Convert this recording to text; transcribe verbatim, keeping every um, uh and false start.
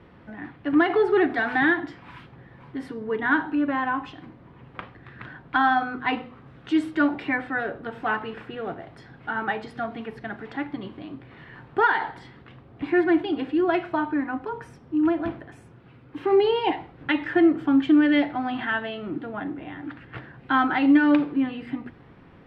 If Michaels would have done that, this would not be a bad option. Um, I just don't care for the floppy feel of it. Um, I just don't think it's going to protect anything. But here's my thing. If you like floppier notebooks, you might like this. For me, I couldn't function with it only having the one band. Um, I know, you know, you can